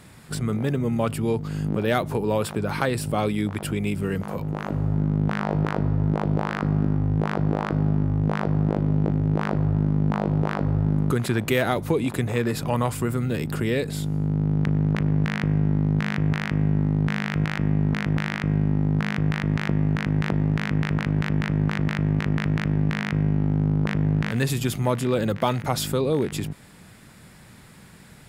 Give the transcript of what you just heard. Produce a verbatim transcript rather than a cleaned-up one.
maximum minimum module, where the output will always be the highest value between either input. Going to the gate output, you can hear this on-off rhythm that it creates. And this is just modulating a bandpass filter, which is